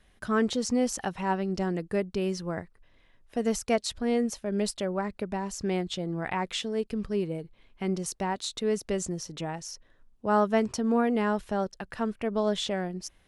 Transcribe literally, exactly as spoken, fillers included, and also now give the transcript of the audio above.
consciousness of having done a good day's work, for the sketch plans for Mister Wackerbath's mansion were actually completed and dispatched to his business address, while Ventimore now felt a comfortable assurance